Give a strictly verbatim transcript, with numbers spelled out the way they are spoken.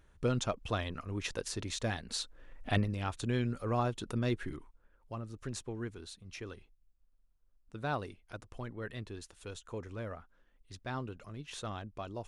burnt-up plain on which that city stands, and in the afternoon arrived at the Maipú, one of the principal rivers in Chile. The valley, at the point where it enters the first Cordillera, is bounded on each side by lofty